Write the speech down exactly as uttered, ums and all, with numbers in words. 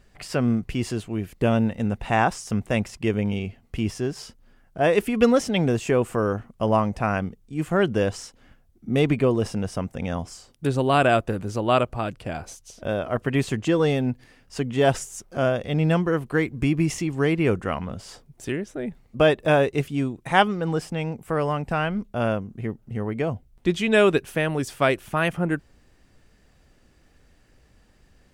some pieces we've done in the past, some Thanksgiving-y pieces. Uh, if you've been listening to the show for a long time, you've heard this. Maybe go listen to something else. There's a lot out there. There's a lot of podcasts. Uh, our producer, Jillian, suggests uh, any number of great B B C radio dramas. Seriously? But uh, if you haven't been listening for a long time, uh, here, here we go. Did you know that families fight five hundred